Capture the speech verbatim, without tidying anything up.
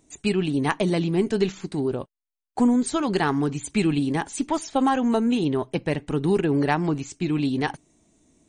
Spirulina è l'alimento del futuro. Con un solo grammo di spirulina si può sfamare un bambino e per produrre un grammo di spirulina